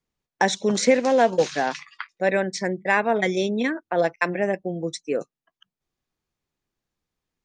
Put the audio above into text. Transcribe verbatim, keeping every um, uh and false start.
Es conserva la boca per on s'entrava la llenya a la cambra de combustió.